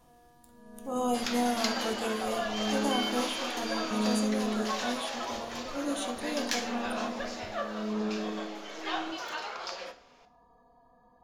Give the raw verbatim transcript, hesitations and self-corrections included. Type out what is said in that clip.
وای نه با گریه دلم خواهش میکنم اجازه نده خواهش میکنم داداشی تو یه کاری میکنم